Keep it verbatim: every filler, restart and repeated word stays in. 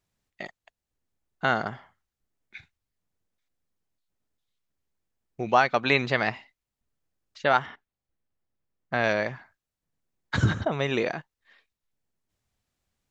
อ่าหมู่บ้านกอบลินใช่ไหมใช่ปะเออไม่เหลือ